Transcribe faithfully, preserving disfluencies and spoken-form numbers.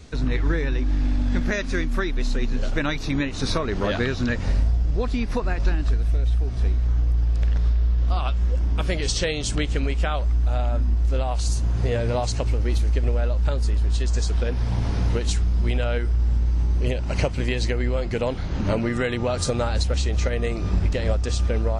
Isn't it really? Compared to in previous seasons, yeah. It's been eighty minutes of solid rugby, yeah. Isn't it? What do you put that down to, the first forty? Uh, I think it's changed week in, week out. Um, the last, you know, the last couple of weeks we've given away a lot of penalties, which is discipline, which we know, you know, a couple of years ago we weren't good on, and we really worked on that, especially in training, getting our discipline right.